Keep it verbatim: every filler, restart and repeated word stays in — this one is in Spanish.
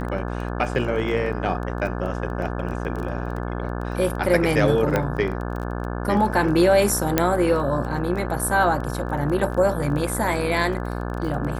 bueno, pásenlo bien. No, están todos sentados con el celular. Y bueno, es hasta tremendo, que se aburren, como, sí. Cómo sí. cambió eso, ¿no? Digo, a mí me pasaba que yo, para mí los juegos de mesa eran lo mejor.